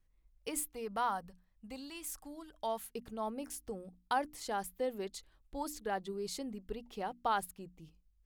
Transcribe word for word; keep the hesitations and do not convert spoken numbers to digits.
ਇਸ ਦੇ ਬਾਅਦ ਦਿੱਲੀ ਸਕੂਲ ਆਫ਼ ਇਕਨੌਮਿਕਸ ਤੋਂ ਅਰਥ ਸ਼ਾਸਤਰ ਵਿੱਚ ਪੋਸਟ ਗ੍ਰੈਜੂਏਸ਼ਨ ਦੀ ਪ੍ਰੀਖਿਆ ਪਾਸ ਕੀਤੀ।